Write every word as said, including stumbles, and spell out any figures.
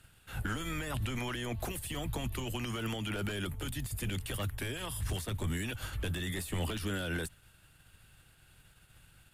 Le maire de Mauléon confiant quant au renouvellement du label Petite Cité de caractère pour sa commune. La délégation régionale